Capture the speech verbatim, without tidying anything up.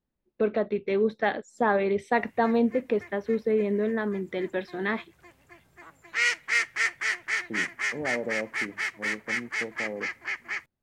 porque a ti te gusta saber exactamente qué está sucediendo en la mente del personaje. Sí, la verdad sí, me gusta mucho saber